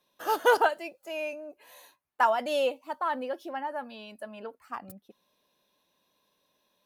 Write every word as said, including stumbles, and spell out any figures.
จริง ๆ แต่ว่าดี ถ้าตอนนี้ก็คิดว่าน่าจะมี จะมีลูกทัน คิด